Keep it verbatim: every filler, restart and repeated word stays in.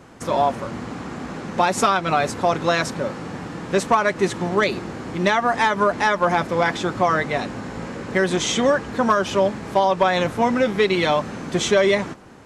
to offer by Simonites called Glass Coat. This product is great. You never ever ever have to wax your car again. Here's a short commercial followed by an informative video to show you